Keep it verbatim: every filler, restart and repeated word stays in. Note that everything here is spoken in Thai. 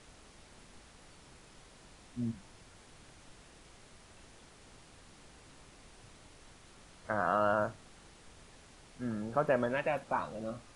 อืมอ่าอืมเข้าใจมันน่าจะต่างกันเนาะ